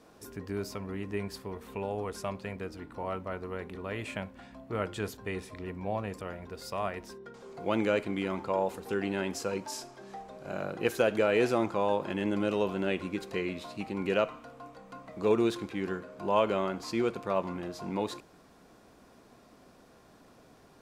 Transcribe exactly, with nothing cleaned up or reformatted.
to do some readings for flow or something that's required by the regulation. We are just basically monitoring the sites. One guy can be on call for thirty-nine sites. Uh, if that guy is on call and in the middle of the night he gets paged, he can get up, go to his computer, log on, see what the problem is, and most